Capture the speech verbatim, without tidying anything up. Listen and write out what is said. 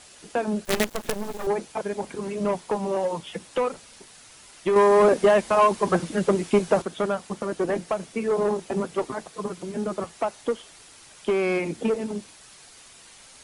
En esta segunda vuelta tenemos que unirnos como sector. Yo ya he estado en conversaciones con distintas personas justamente del partido, de nuestro pacto, pero también de otros pactos que quieren